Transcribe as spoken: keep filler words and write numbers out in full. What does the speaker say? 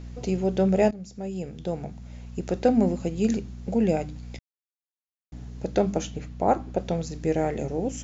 его дом рядом с моим домом. И потом мы выходили гулять. Потом пошли в парк, потом забирали Русу.